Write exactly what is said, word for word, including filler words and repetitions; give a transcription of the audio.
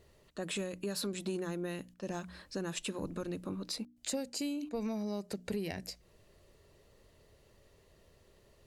Takže ja som vždy najmä teda za návštevu odbornej pomoci. Čo ti pomohlo to prijať?